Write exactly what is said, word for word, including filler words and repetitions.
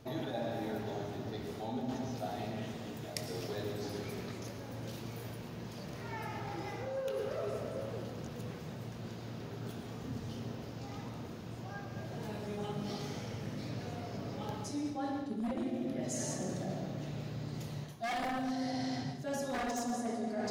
Do that, we are going to take a moment to sign the wedding certificate. Two, one, can you hear me? Yes. Okay. Um, first of all, I just want to say congratulations.